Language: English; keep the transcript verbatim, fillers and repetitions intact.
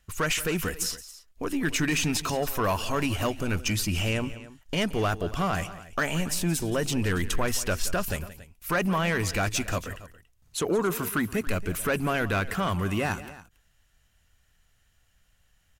fresh favorites. Whether your traditions call for a hearty helping of juicy ham, ample apple pie, or Aunt Sue's legendary twice-stuffed stuffing, Fred Meyer has got you covered. So order for free pickup at fred meyer dot com or the app.